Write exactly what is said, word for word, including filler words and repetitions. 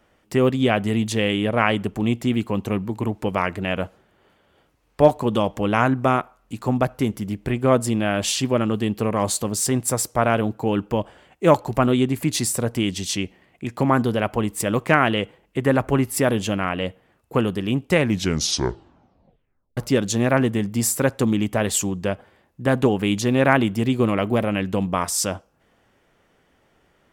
Teoria dirige i raid punitivi contro il gruppo Wagner. Poco dopo l'alba, i combattenti di Prigozhin scivolano dentro Rostov senza sparare un colpo e occupano gli edifici strategici, il comando della polizia locale e della polizia regionale, quello dell'intelligence, il quartier generale del distretto militare sud, da dove i generali dirigono la guerra nel Donbass.